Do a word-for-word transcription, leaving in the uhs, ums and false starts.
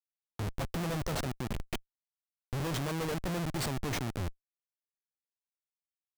మొట్టమొదట సంతోషం. ఈరోజు మనలో ఎంతమందికి సంతోషం ఉంటుంది?